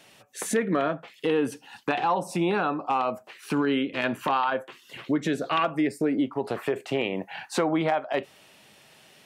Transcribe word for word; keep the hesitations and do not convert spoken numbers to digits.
Sigma is the L C M of three and five, which is obviously equal to fifteen. So we have a